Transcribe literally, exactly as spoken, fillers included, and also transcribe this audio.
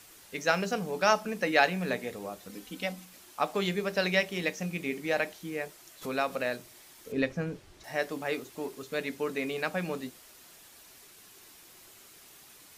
Examination होगा, अपनी तैयारी में लगे रहो आप सभी, ठीक है। आपको ये भी पता चल गया कि इलेक्शन की डेट भी आ रखी है सोलह अप्रैल, तो इलेक्शन है तो भाई उसको उसमें रिपोर्ट देनी है ना भाई मोदी